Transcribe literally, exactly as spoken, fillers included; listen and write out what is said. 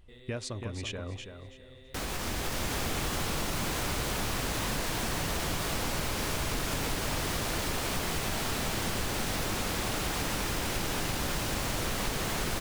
Yes, Uncle yes, Michel. Uncle Michel.